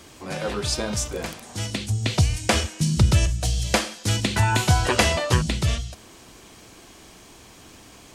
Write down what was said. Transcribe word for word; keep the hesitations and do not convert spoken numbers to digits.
Ever since then.